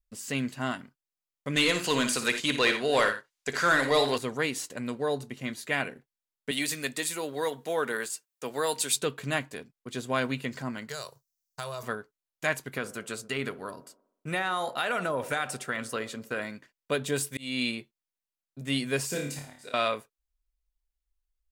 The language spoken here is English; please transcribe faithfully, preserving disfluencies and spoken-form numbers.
the same time. From the influence of the Keyblade War, the current world was erased and the worlds became scattered. But using the digital world borders, the worlds are still connected, which is why we can come and go. However, that's because they're just data worlds. Now, I don't know if that's a translation thing, but just the the the syntax of